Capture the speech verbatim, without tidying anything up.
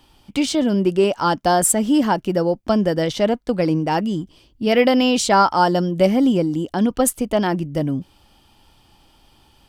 ಬ್ರಿಟಿಷರೊಂದಿಗೆ ಆತ ಸಹಿ ಹಾಕಿದ ಒಪ್ಪಂದದ ಷರತ್ತುಗಳಿಂದಾಗಿ ಎರಡನೇ ಷಾ ಆಲಂ ದೆಹಲಿಯಲ್ಲಿ ಅನುಪಸ್ಥಿತನಾಗಿದ್ದನು.